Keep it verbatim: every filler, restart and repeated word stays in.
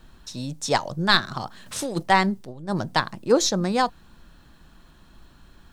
提缴纳哈，负担不那么大。有什么要